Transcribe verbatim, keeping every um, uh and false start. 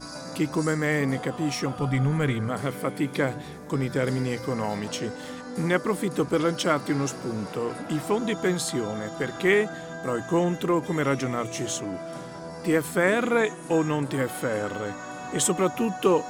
Chi come me ne capisce un po' di numeri ma fatica con i termini economici. Ne approfitto per lanciarti uno spunto. I fondi pensione, perché, pro e contro, come ragionarci su. T F R o non T F R? E soprattutto